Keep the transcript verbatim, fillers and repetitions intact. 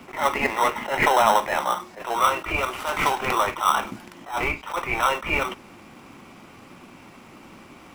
County in north central Alabama, until nine p m Central Daylight Time, at eight twenty-nine p m